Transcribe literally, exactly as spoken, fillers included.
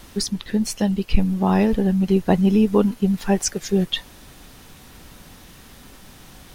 Interviews mit Künstlern wie Kim Wilde oder Milli Vanilli wurden ebenfalls geführt.